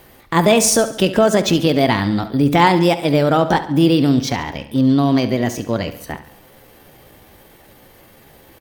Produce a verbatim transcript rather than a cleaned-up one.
Adesso che cosa ci chiederanno l'Italia e l'Europa di rinunciare in nome della sicurezza?